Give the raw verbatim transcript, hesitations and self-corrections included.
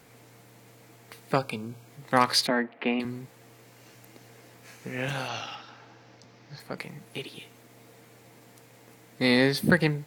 Fucking Rockstar game. Ugh. This fucking idiot. Yeah, this freaking